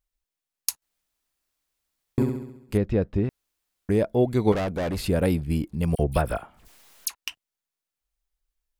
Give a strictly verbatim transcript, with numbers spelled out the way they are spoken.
Kete atĩ ũrĩa ũngĩgũra ngari cia raithi nĩ Mombatha.